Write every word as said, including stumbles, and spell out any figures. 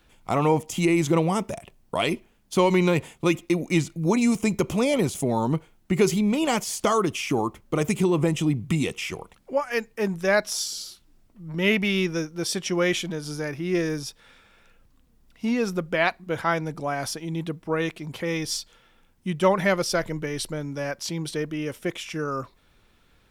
I don't know if T A is going to want that, right? So, I mean, like, like it is, what do you think the plan is for him? Because he may not start at short, but I think he'll eventually be at short. Well, and, and that's maybe the, the situation is, is that he is he is the bat behind the glass that you need to break in case you don't have a second baseman that seems to be a fixture